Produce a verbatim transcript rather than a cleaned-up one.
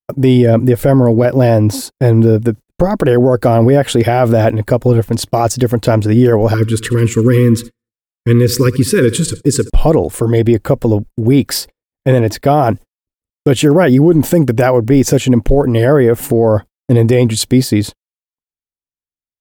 the um, the ephemeral wetlands and the, the property I work on, we actually have that in a couple of different spots at different times of the year. We'll have just torrential rains. And it's like you said, it's just a, it's a puddle for maybe a couple of weeks and then it's gone. But you're right. You wouldn't think that that would be such an important area for an endangered species.